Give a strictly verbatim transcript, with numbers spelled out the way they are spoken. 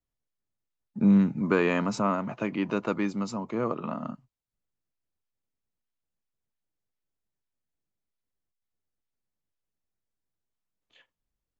امم ب- يعني مثلا محتاج ايه، داتابيز مثلا وكده ولا؟